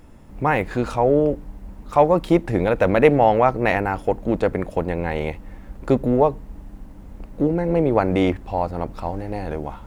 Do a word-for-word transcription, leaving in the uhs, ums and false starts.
ไม่คือเขาเขาก็คิดถึงอะไรแต่ไม่ได้มองว่าในอนาคตกูจะเป็นคนยังไงไงคือกูว่ากูแม่งไม่มีวันดีพอสำหรับเขาแน่ๆเลยว่ะ